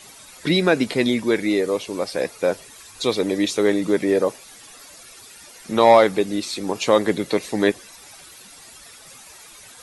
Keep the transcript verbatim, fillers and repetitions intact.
prima di Ken il Guerriero sulla sette. Non so se hai mai visto Ken il Guerriero. No, è bellissimo, c'ho anche tutto il fumetto.